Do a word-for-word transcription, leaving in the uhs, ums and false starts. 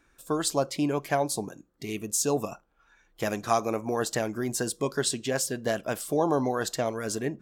First Latino councilman, David Silva. Kevin Coughlin of Morristown Green says Booker suggested that a former Morristown resident,